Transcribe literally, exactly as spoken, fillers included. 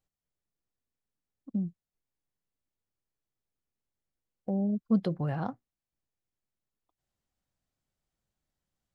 음. 어 그건 또 뭐야?